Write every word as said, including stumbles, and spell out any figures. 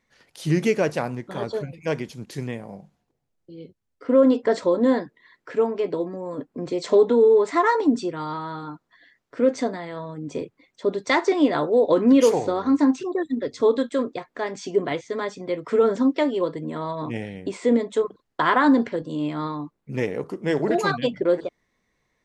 길게 가지 않을까 그런 맞아요. 생각이 좀 드네요. 예. 그러니까 저는 그런 게 너무, 이제 저도 사람인지라, 그렇잖아요. 이제 저도 짜증이 나고 언니로서 그쵸. 항상 챙겨준다. 저도 좀 약간 지금 말씀하신 대로 그런 성격이거든요. 네. 있으면 좀 말하는 편이에요. 네. 그, 네. 오히려 좀 꽁하게 그러지.